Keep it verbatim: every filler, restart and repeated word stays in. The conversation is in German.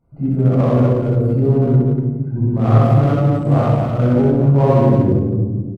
Diese Organisation sind Maßnahmen zur Abtreibung vorgesehen.